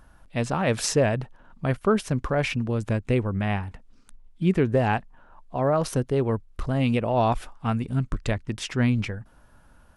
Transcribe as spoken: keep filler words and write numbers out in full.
As I have said, my first impression was that they were mad. Either that, or else that they were playing it off on the unprotected stranger.